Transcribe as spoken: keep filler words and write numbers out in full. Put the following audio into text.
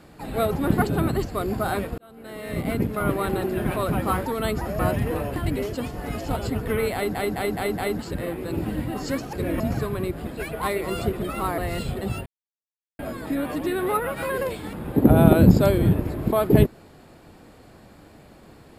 Well, it's my first time at this one, but I've done the Edinburgh one and call it class. So nice to Glasgow. I think it's just such a great initiative, and it's just going to see so many people out and taking part. And people to do it more, really. Uh, so five K.